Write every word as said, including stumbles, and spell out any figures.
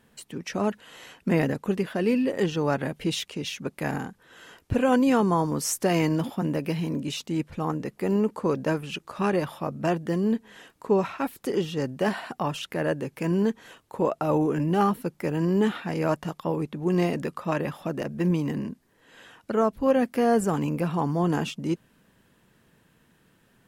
سی و چهار میاد کردی خلیل جوار پیشکش بکه. پرانی ماموستین خواندگه هنگیشتی پلان دکن که دوج کار خواب بردن که هفت جده آشکره دکن که او نافکرن حیات قویت بونه دکار خود بمینن. راپوره که زانینگه ها مانش دید